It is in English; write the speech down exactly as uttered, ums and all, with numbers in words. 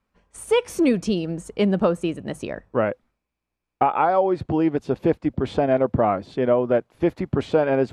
six new teams in the postseason this year. Right. I always believe it's a fifty percent enterprise, you know, that fifty percent, and as